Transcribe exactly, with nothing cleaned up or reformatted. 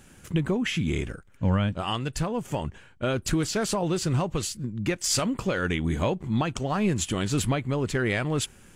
negotiator. All right. Uh, on the telephone. Uh, to assess all this and help us get some clarity, we hope, Mike Lyons joins us, Mike, military analyst